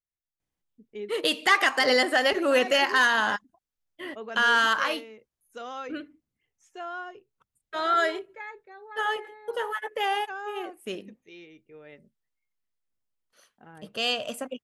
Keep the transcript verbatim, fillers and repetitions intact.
Y, y tácata, le lanzan el juguete a... O cuando a dice, ay. soy, soy, soy, un cacahuate. Soy un cacahuate. Sí. Sí, qué bueno. Ay. Es que esa película